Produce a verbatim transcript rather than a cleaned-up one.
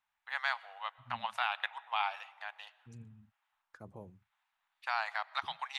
ใช่ไหมโอ้โหแบบอืทำความสะมอาดกันวุ่นวายเลยงานนี้อืมครับผมใช่ครับแล้วของคุณเฮ